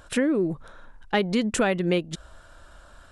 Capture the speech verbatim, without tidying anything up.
True, I did try to make